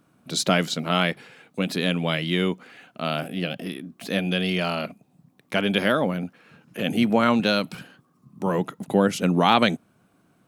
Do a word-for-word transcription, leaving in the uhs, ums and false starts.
to Stuyvesant High, went to N Y U, uh, you know, and then he uh, got into heroin, and he wound up broke, of course, and robbing